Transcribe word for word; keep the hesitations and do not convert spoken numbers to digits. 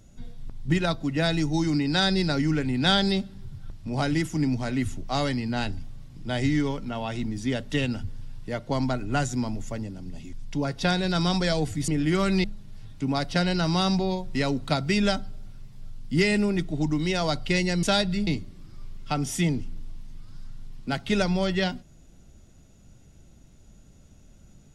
bila kujali huyu ni nani na yule ni nani. Muhalifu ni muhalifu, awe ni nani. Na hiyo nawahimizia tena ya kwamba lazima mufanye namna hiyo. Tuachane na mambo ya ofisi milioni, tuachane na mambo ya ukabila. Yenu ni kuhudumia wa Kenya misadi hamsini na kila moja